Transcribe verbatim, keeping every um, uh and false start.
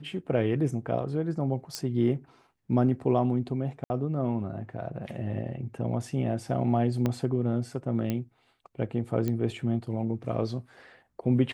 para eles, no caso, eles não vão conseguir manipular muito o mercado não, né, cara? É, então, assim, essa é mais uma segurança também para quem faz investimento a longo prazo com Bitcoin.